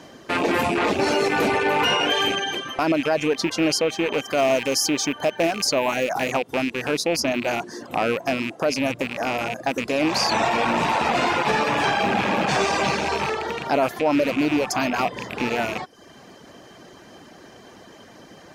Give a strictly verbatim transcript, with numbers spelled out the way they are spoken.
I'm a graduate teaching associate with uh, the C S U Pep Band, so I, I help run rehearsals and uh, are, am president at the, uh, at the games. At our four-minute media timeout, the uh,